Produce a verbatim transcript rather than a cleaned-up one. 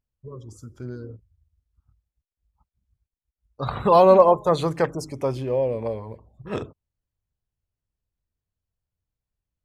Ouais, genre, c'était... Oh là là, oh putain, je viens de capter ce que t'as dit. Oh là là là là.